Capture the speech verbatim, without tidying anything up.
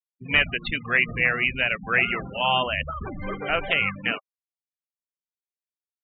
met the two great berries that abrade your wallet. Okay, no.